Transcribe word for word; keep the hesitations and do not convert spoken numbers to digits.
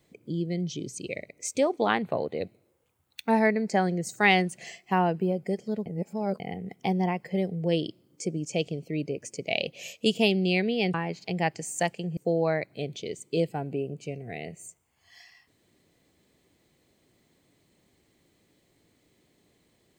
even juicier. Still blindfolded, I heard him telling his friends how it'd be a good little for him and that I couldn't wait to be taking three dicks today. He came near me and and got to sucking four inches, if I'm being generous.